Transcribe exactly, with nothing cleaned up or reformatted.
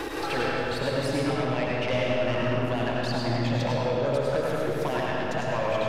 So let us see how I might jam and move on to something interesting. It works perfectly fine in the technology.